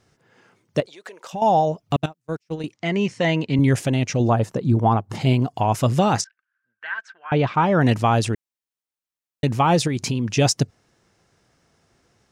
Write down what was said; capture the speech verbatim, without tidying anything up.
that you can call about virtually anything in your financial life that you want to ping off of us. That's why you hire an advisory advisory team, just to